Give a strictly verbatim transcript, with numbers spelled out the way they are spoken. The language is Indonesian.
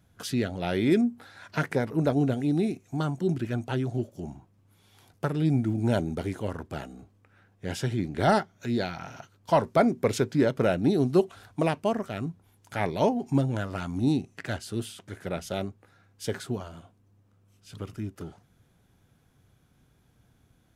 aksi yang lain agar undang-undang ini mampu memberikan payung hukum, perlindungan bagi korban, ya sehingga ya korban bersedia berani untuk melaporkan kalau mengalami kasus kekerasan seksual seperti itu.